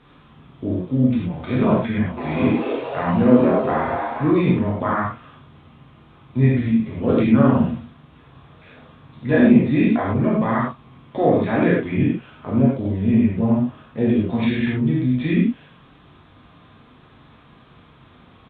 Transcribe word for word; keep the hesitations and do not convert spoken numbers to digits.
òkú Jùmọ̀kẹ́ náà fi hàn pé àwọn ọlọ́pàá ló yìnbọn pa níbi ìwọ́de náà. Lẹ́yìn tí àwọn ọlọ́pàá kọ̀ jálẹ̀ pé àwọn kò ní ìbọn ẹnìkan ṣoṣo níbi tí